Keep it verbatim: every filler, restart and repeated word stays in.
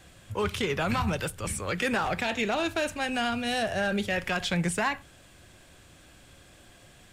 Okay, dann machen wir das doch so. Genau, Kathi Laufer ist mein Name. Äh, Michael hat gerade schon gesagt.